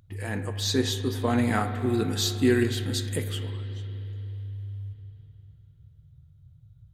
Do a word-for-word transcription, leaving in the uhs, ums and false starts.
and obsessed with finding out who the mysterious Miss X was.